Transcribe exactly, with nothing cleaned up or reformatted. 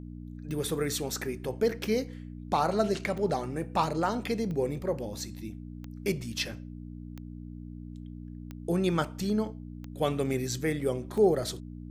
di questo brevissimo scritto, perché parla del Capodanno e parla anche dei buoni propositi. E dice: ogni mattino, quando mi risveglio ancora